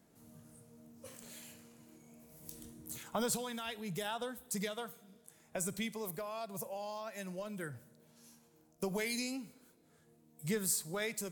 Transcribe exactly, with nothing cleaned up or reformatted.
On this holy night, we gather together as the people of God with awe and wonder. The waiting gives way to the